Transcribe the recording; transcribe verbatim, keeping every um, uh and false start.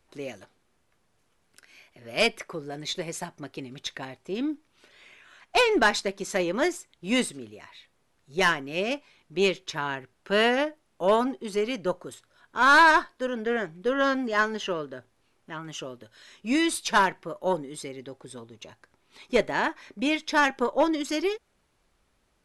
tıklayalım. Evet, kullanışlı hesap makinemi çıkartayım. En baştaki sayımız yüz milyar. Yani bir çarpı on üzeri dokuz. Ah, durun durun durun, yanlış oldu. Yanlış oldu. yüz çarpı on üzeri dokuz olacak. Ya da bir çarpı on üzeri